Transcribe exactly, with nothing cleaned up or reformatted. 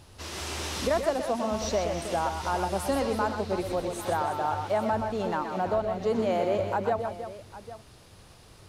Grazie alla sua conoscenza, alla passione di Marco per i fuoristrada e a Martina, una donna ingegnere, abbiamo...